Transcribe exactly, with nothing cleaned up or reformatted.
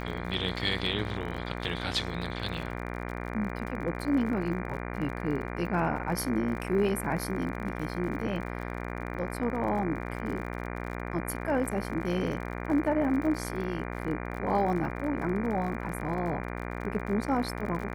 또 미래 계획의 일부로 것들을 가지고 있는 편이야. 음, 되게 멋진 생각인 것 같아. 그 내가 아시는 교회에서 아시는 분이 계시는데 너처럼 그 어, 치과 의사신데 한 달에 한 번씩 그 고아원하고 양로원 가서 그렇게 봉사하시더라고.